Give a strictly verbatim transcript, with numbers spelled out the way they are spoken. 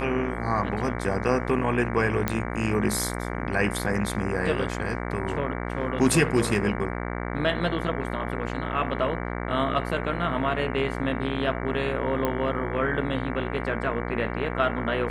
पर हाँ, बहुत ज़्यादा तो नॉलेज बायोलॉजी की और इस लाइफ साइंस में ही चलो आएगा शायद, तो छोड़ छोड़ो पूछिए छोड़ो पूछिए छोड़ो। बिल्कुल। मैं मैं दूसरा पूछता हूँ आपसे क्वेश्चन, आप बताओ। अ, अक्सर करना हमारे देश में भी या पूरे ऑल ओवर वर्ल्ड में ही बल्कि चर्चा होती रहती है कार्बन डाइऑक्साइड